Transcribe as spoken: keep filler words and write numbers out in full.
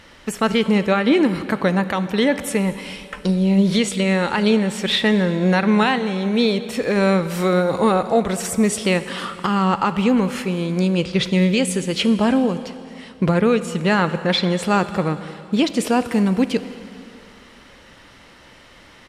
Посмотреть на эту Алину, какой она комплекции. И если Алина совершенно нормально имеет э, в, образ в смысле а, объемов и не имеет лишнего веса, зачем бороть? Бороть себя в отношении сладкого. Ешьте сладкое, но будьте